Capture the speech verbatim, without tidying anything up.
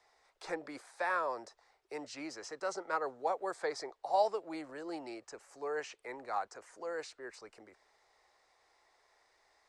can be found in Jesus. It doesn't matter what we're facing. All that we really need to flourish in God, to flourish spiritually, can be